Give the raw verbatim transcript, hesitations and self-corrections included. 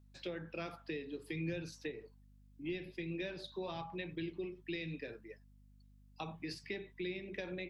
और ट्रफ थे, जो फिंगर्स थे, ये फिंगर्स को आपने बिल्कुल प्लेन कर दिया। अब इसके प्लेन करने